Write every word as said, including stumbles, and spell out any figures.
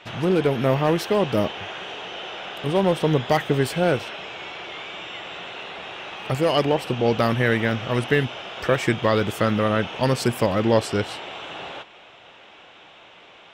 Really don't know how he scored that. It was almost on the back of his head. I thought I'd lost the ball down here again. I was being pressured by the defender and I honestly thought I'd lost this.